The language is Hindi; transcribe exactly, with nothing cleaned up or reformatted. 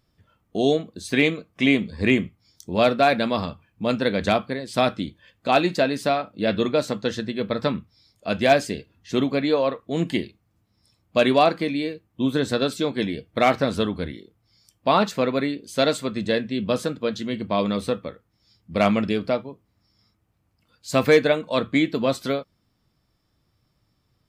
ओम श्रीम क्लीम ह्रीम वरदाय नमः मंत्र का जाप करें। साथ ही काली चालीसा या दुर्गा सप्तशती के प्रथम अध्याय से शुरू करिए और उनके परिवार के लिए, दूसरे सदस्यों के लिए प्रार्थना जरूर करिए। पांच फरवरी सरस्वती जयंती बसंत पंचमी के पावन अवसर पर ब्राह्मण देवता को सफेद रंग और पीत वस्त्र